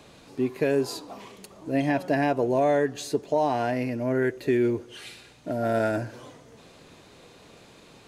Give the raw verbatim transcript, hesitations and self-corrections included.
because they have to have a large supply in order to uh,